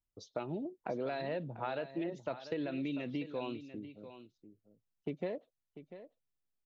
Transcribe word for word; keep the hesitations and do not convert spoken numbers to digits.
पूछता हूँ, अगला है, भारत में सबसे लंबी नदी कौन सी है? ठीक है।